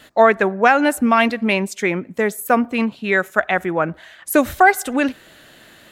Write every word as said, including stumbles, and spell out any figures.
or the wellness-minded mainstream, there's something here for everyone. So first, we'll